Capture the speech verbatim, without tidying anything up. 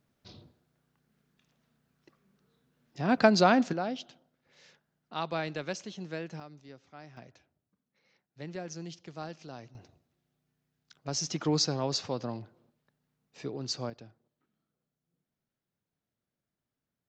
Ja, kann sein, vielleicht. Aber in der westlichen Welt haben wir Freiheit. Wenn wir also nicht Gewalt leiden, was ist die große Herausforderung für uns heute?